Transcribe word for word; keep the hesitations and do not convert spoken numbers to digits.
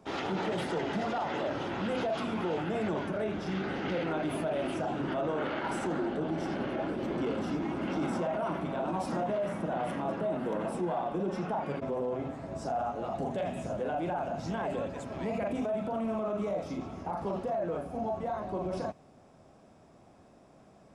In questo pull-up negativo meno tre G per una differenza in valore assoluto di circa dieci G. Si arrampica alla nostra destra smaltendo la sua velocità per i colori, sarà la potenza della virata. Schneider, negativa di pony numero dieci, a coltello e fumo bianco duecento.